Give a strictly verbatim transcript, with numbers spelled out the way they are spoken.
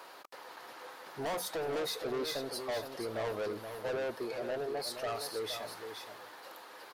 Most English editions of the novel follow the anonymous translation.